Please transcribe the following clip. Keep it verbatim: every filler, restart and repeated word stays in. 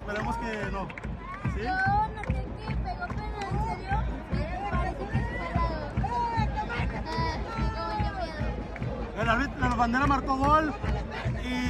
Esperemos que no. ¿Sí? Yo noté que pegó, pero en serio parece que es pelado. Ah, tengo mucho miedo. El árbitro, la bandera marcó gol y